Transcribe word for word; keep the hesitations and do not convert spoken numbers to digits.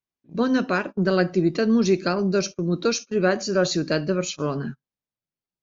Bona part de l'activitat musical dels promotors privats de la ciutat de Barcelona.